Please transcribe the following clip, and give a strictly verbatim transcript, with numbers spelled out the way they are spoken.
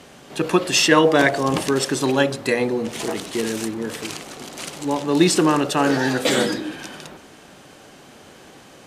to put the shell back on first because the legs dangle and sort of get everywhere for the least amount of time they're interfering.